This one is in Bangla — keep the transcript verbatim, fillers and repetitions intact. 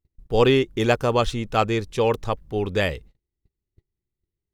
পরে এলাকাবাসী তাদের চড়থাপ্পড় দেয়